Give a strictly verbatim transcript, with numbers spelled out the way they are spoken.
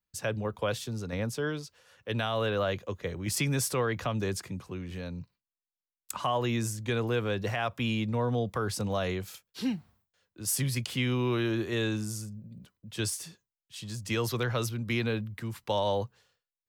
had more questions than answers. And now they're like, okay, we've seen this story come to its conclusion. Holly's going to live a happy, normal person life. Susie Q is just, she just deals with her husband being a goofball.